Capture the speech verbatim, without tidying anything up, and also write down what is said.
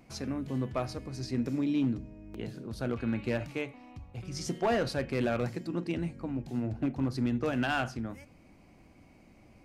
¿no? Cuando pasa, pues se siente muy lindo. Y es, o sea, lo que me queda es que, es que sí se puede, o sea, que la verdad es que tú no tienes como, como un conocimiento de nada, sino